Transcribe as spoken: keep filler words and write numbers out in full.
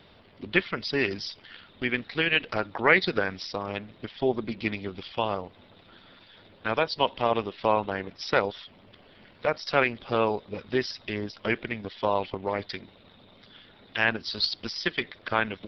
The difference is we've included a greater than sign before the beginning of the file. Now that's not part of the file name itself. That's telling Perl that this is opening the file for writing. And it's a specific kind of